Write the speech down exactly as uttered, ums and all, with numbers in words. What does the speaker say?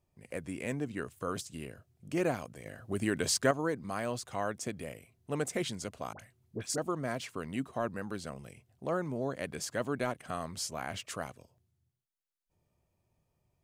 At the end of your first year, get out there with your Discover It Miles card today. Limitations apply. Discover match for new card members only. Learn more at discover dot com slash travel.